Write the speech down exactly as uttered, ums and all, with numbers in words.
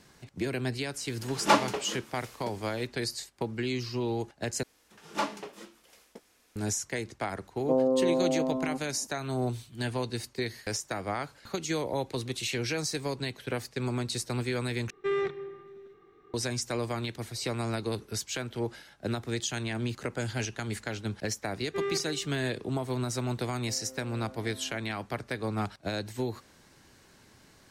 Biorę mediację w dwóch stawach przy Parkowej, to jest w pobliżu skateparku, czyli chodzi o poprawę stanu wody w tych stawach. Chodzi o, o pozbycie się rzęsy wodnej, która w tym momencie stanowiła największą zainstalowanie profesjonalnego sprzętu napowietrzania mikropęcherzykami w każdym stawie. Podpisaliśmy umowę na zamontowanie systemu napowietrzania opartego na dwóch